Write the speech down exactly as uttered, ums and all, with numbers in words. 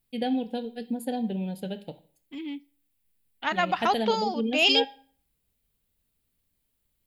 ده مرتبط مثلا بالمناسبات فقط. مهم. انا يعني حتى لما باجي بحطه ديلي. مثلا